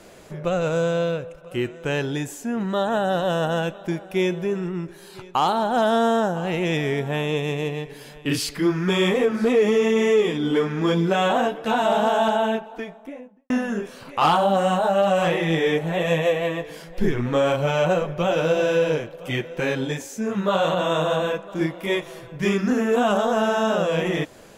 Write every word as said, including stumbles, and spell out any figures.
बात के तलिस्मात के दिन आए हैं, इश्क में मेल मुलाकात के दिन आए हैं, फिर मोहब्बत के तलिस्मात के दिन आए।